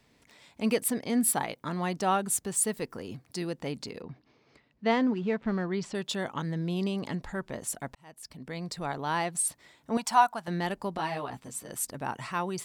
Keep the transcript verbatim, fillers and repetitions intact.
and get some insight on why dogs specifically do what they do. Then we hear from a researcher on the meaning and purpose our pets can bring to our lives, and we talk with a medical bioethicist about how we